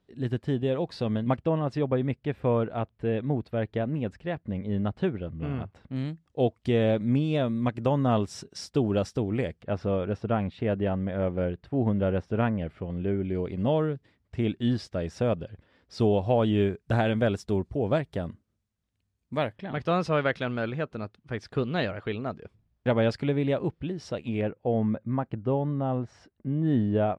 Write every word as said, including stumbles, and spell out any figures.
lite tidigare också, men McDonald's jobbar ju mycket för att eh, motverka nedskräpning i naturen bland annat. Mm. Mm. Och eh, med McDonald's stora storlek, alltså restaurangkedjan med över tvåhundra restauranger från Luleå i norr till Ystad i söder, så har ju det här en väldigt stor påverkan. Verkligen. McDonald's har ju verkligen möjligheten att faktiskt kunna göra skillnad ju. Grabbar, jag skulle vilja upplysa er om McDonald's nya